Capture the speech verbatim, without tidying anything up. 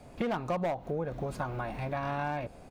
ที่หลังก็บอกกูเดี๋ยวกูสั่งใหม่ให้ได้